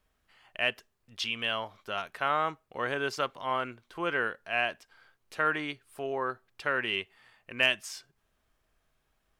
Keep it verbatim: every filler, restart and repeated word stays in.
at gmail dot com, or hit us up on Twitter at thirty four thirty, and that's